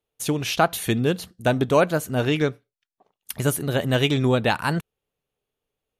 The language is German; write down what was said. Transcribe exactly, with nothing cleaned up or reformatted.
stattfindet, dann bedeutet das in der Regel, ist das in der, in der Regel nur der Anfang